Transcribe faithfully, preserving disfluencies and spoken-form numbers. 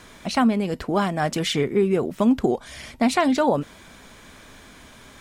上面那个图案呢，就是日月五风图。那上一周我们